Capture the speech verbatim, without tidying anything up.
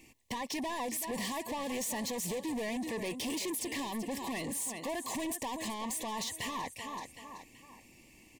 Pack your bags with high-quality essentials you'll be wearing for vacations to come with Quince. Go to quince dot com slash pack.